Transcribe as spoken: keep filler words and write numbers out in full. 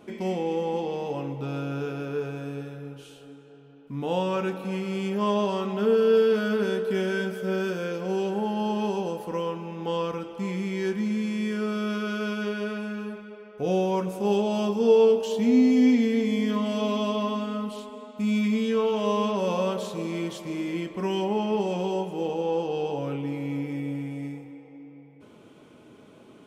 πόντες, μαρκιάνε και Θεόφρον μαρτύριε, ορθοδοξίας Ιας εις τη προβολή.